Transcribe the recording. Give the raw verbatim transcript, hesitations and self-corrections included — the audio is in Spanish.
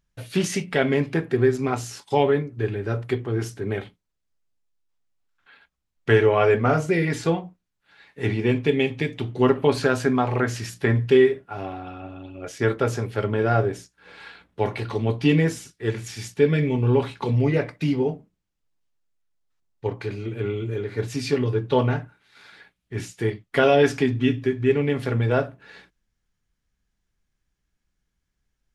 físicamente te ves más joven de la edad que puedes tener. Pero además de eso, evidentemente tu cuerpo se hace más resistente a ciertas enfermedades, porque como tienes el sistema inmunológico muy activo, porque el, el- el ejercicio lo detona, este, cada vez que vi- te- viene una enfermedad,